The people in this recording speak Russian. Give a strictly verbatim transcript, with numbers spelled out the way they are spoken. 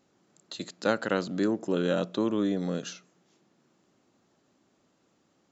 тик так разбил клавиатуру и мышь